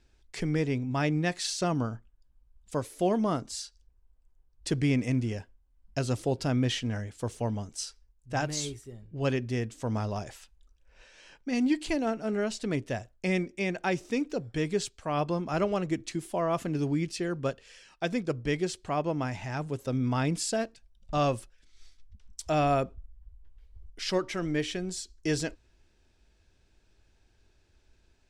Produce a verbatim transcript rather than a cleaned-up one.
committing my next summer for four months to be in India as a full-time missionary for four months. That's Amazing. What it did for my life. Man, you cannot underestimate that. And and I think the biggest problem, I don't want to get too far off into the weeds here, but I think the biggest problem I have with the mindset of uh, short-term missions isn't